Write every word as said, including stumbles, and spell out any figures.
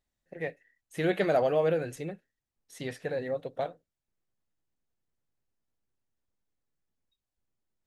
Porque sirve que me la vuelvo a ver en el cine, si es que la llego a topar.